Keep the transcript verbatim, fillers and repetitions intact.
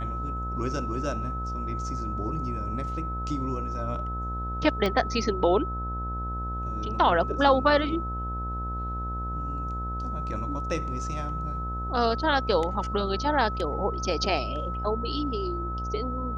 nó cứ đuối dần đuối dần ấy. Xong đến season bốn thì như là Netflix kill luôn hay sao ạ? Khiếp, đến tận season bốn. Ừ, chứng tỏ là cũng lâu vậy đấy chứ. Ừ, chắc là kiểu nó có tệp người xem thôi. Ờ, chắc là kiểu học đường thì chắc là kiểu hội trẻ trẻ Âu Mỹ thì sẽ